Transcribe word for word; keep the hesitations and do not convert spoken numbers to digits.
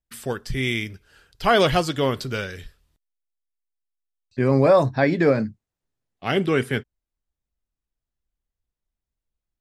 fourteen. Tyler, how's it going today? Doing well. How you doing? I'm doing fantastic.